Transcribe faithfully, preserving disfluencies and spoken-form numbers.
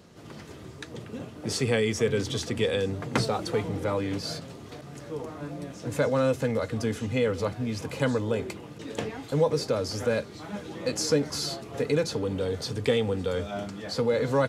You see how easy it is just to get in and start tweaking values. In fact, one other thing that I can do from here is I can use the camera link. And what this does is that it syncs the editor window to the game window. So wherever I